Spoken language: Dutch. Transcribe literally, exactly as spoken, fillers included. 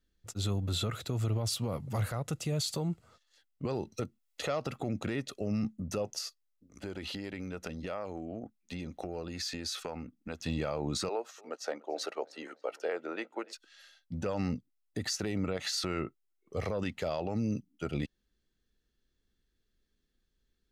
zo bezorgd over was. Waar gaat het juist om? Wel, het gaat er concreet om dat de regering Netanyahu, die een coalitie is van Netanyahu zelf, met zijn conservatieve partij, de Likud, dan extreemrechtse radicalen, de religie.